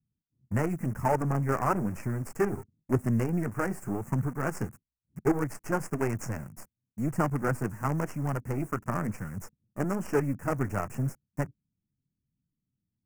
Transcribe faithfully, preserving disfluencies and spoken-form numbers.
Now you can call them on your auto insurance too, with the Name Your Price tool from Progressive. It works just the way it sounds. You tell Progressive how much you want to pay for car insurance, and they'll show you coverage options that